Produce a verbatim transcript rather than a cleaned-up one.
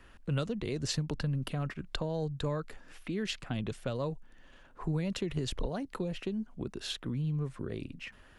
Another day, the simpleton encountered a tall, dark, fierce kind of fellow who answered his polite question with a scream of rage.